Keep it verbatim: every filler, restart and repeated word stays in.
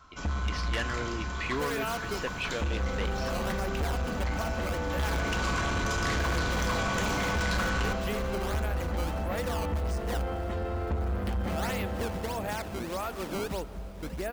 is generally purely perceptually based. Right off the step. I am just so happy Rod was able to get